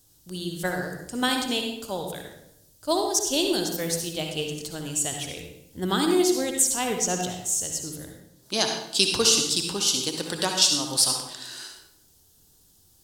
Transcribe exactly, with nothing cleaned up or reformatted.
weaver, combined to make culver. Coal was king those first few decades of the twentieth century, and the miners were its tired subjects, says Hoover. Yeah, keep pushing, keep pushing, get the production levels up.